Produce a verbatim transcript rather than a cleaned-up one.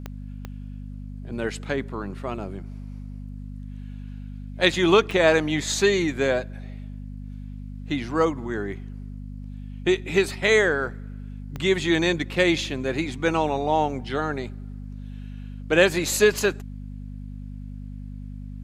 And there's paper in front of him. As you look at him, you see that he's road weary. His hair gives you an indication that he's been on a long journey. But as he sits at